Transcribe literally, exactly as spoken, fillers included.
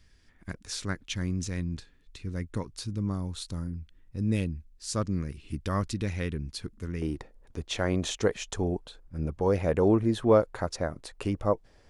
at the slack chain's end till they got to the milestone, and then, suddenly, he darted ahead and took the lead. The chain stretched taut, and the boy had all his work cut out to keep up